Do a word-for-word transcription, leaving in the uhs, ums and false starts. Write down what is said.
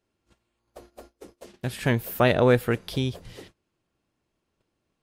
I have to try and fight our way for a key.